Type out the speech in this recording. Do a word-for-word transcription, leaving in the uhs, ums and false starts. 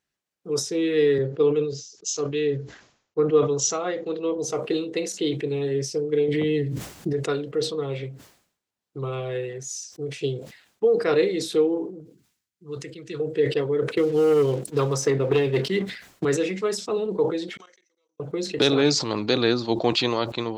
Você, pelo menos, saber quando avançar e quando não avançar, porque ele não tem escape, né? Esse é um grande detalhe do personagem. Mas, enfim. Bom, cara, é isso. Eu vou ter que interromper aqui agora, porque eu vou dar uma saída breve aqui, mas a gente vai se falando. Qualquer coisa a gente marca de alguma coisa. Que que você acha? Beleza, mano, beleza. Vou continuar aqui no